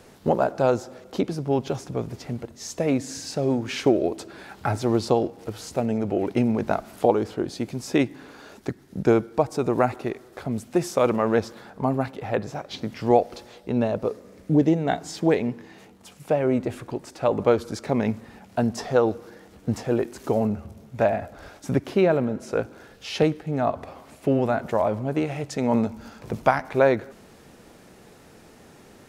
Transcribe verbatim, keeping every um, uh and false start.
What that does keeps the ball just above the tin, but it stays so short as a result of stunning the ball in with that follow through. So you can see the, the butt of the racket comes this side of my wrist, and my racket head is actually dropped in there, but within that swing, it's very difficult to tell the Boaster is coming until, until it's gone there. So the key elements are shaping up for that drive, whether you're hitting on the, the back leg